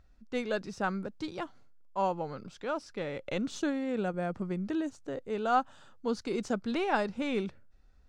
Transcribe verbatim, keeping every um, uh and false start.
deler de samme værdier, og hvor man måske også skal ansøge, eller være på venteliste, eller måske etablere et helt